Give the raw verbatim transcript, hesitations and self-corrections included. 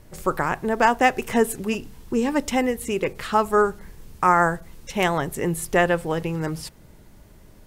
forgotten about that, because we, we have a tendency to cover our talents instead of letting them